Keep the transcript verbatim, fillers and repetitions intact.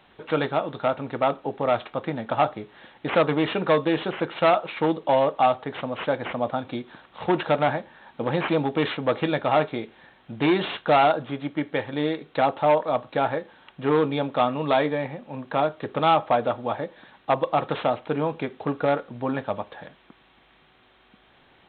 चलेगा। उद्घाटन के बाद उपराष्ट्रपति ने कहा कि इस अधिवेशन का उद्देश्य शिक्षा, शोध और आर्थिक समस्या के समाधान की खोज करना है। वहीं सीएम भूपेश बघेल ने कहा कि देश का जीडीपी पहले क्या था और अब क्या है, जो नियम कानून लाए गए हैं उनका कितना फायदा हुआ है। अब अर्थशास्त्रियों के खुलकर बोलने का वक्त है।